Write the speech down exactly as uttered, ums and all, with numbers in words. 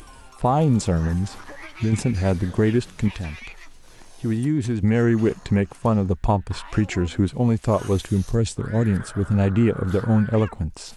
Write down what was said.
fine sermons, Vincent had the greatest contempt. He would use his merry wit to make fun of the pompous preachers whose only thought was to impress their audience with an idea of their own eloquence.